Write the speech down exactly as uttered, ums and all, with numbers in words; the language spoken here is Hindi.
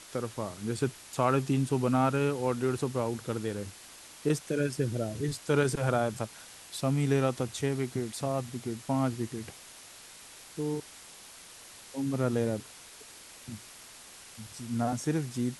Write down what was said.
तरफा, जैसे साढ़े तीन सौ बना रहे और डेढ़ सौ पे आउट कर दे रहे, इस तरह से हरा इस तरह से हराया था। शमी ले रहा था छः विकेट, सात विकेट, पाँच विकेट। तो बुमराह ले रहा था। जी- ना सिर्फ जीत